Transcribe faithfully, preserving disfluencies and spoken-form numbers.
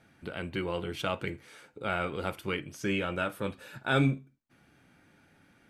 and do all their shopping. Uh, we'll have to wait and see on that front. Um,